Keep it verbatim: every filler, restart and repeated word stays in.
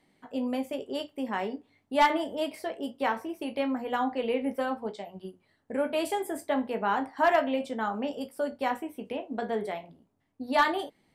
इनमें से एक तिहाई यानी एक सौ इक्यासी सीटें महिलाओं के लिए रिजर्व हो जाएंगी। रोटेशन सिस्टम के बाद हर अगले चुनाव में एक सौ इक्यासी सीटें बदल जाएंगी, यानी